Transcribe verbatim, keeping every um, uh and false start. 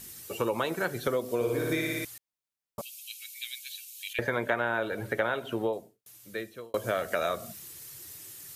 solo Minecraft y solo Call of Duty. En el canal, en este canal subo, de hecho, o sea, cada